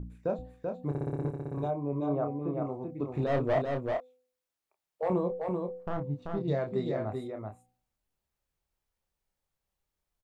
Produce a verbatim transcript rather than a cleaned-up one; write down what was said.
Annemin yaptığı bir nohutlu pilav var. Onu onu sen hiçbir yerde yerde yemez.